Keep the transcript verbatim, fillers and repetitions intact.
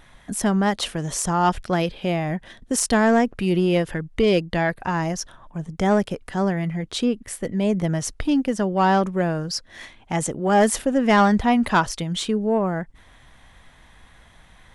So much for the soft, light hair, the star-like beauty of her big, dark eyes, or the delicate color in her cheeks that made them as pink as a wild rose, as it was for the Valentine costume she wore.